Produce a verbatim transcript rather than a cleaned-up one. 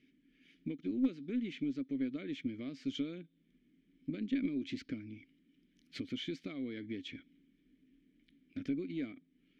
Bo gdy u was byliśmy, zapowiadaliśmy was, że będziemy uciskani. Co też się stało, jak wiecie. Dlatego i ja